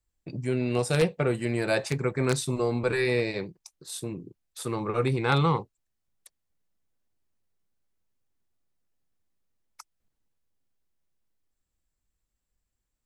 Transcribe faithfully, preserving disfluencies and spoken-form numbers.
Jun- no sabes, pero Junior H creo que no es su nombre, su, su nombre original, ¿no?